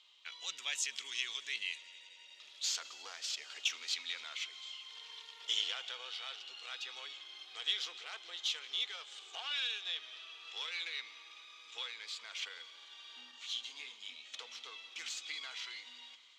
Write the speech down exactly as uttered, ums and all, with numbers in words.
О двадцять другій годині. Согласия хочу на земле нашей. И я того жажду, братья мой, но вижу град мой Чернигов вольным. Вольным. Вольность наша в единении, в том, что персты наши